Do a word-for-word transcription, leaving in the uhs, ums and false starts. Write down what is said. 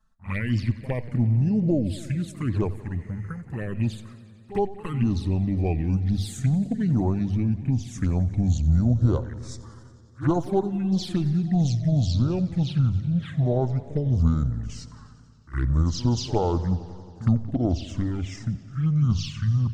Mais de quatro mil bolsistas já foram contemplados, totalizando o valor de cinco milhões e oitocentos mil reais. Já foram inseridos duzentos e vinte e nove convênios. É necessário que o processo inicie